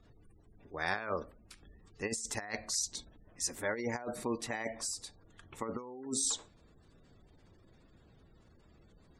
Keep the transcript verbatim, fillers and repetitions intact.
Well, this text is a very helpful text for those